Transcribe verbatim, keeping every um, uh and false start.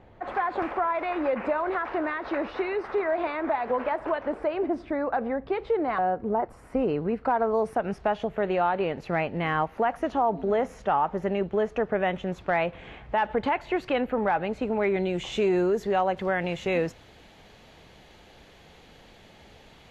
Fashion Friday, you don't have to match your shoes to your handbag. Well, guess what? The same is true of your kitchen now. Uh, let's see. We've got a little something special for the audience right now. Flexitol Bliss Stop is a new blister prevention spray that protects your skin from rubbing, so you can wear your new shoes. We all like to wear our new shoes.